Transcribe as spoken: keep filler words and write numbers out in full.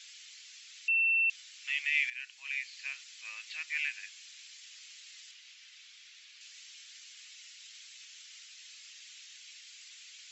नहीं नहीं विराट कोहली इस साल अच्छा खेले थे।